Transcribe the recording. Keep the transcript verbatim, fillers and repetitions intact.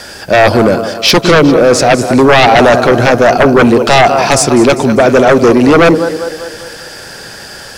هنا. شكرا سعادة اللواء على كون هذا أول لقاء حصري لكم بعد العودة إلى اليمن.